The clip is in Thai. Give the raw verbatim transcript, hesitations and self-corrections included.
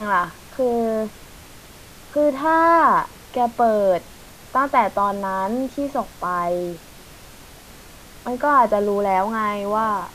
ล่ะคือคือถ้าแกเปิดตั้งแต่ตอนนั้นที่ส่งไปมันก็อาจจะรู้แล้วไงว่า